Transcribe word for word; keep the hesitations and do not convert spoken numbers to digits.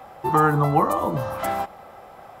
bird in the world.